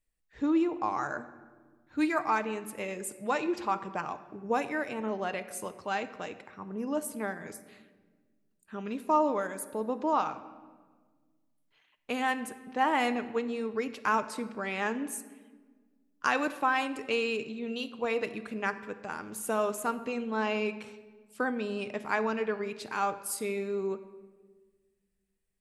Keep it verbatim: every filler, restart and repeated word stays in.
who you are, who your audience is, what you talk about, what your analytics look like, like how many listeners, how many followers, blah, blah, blah. And then when you reach out to brands, I would find a unique way that you connect with them. So something like, for me, if I wanted to reach out to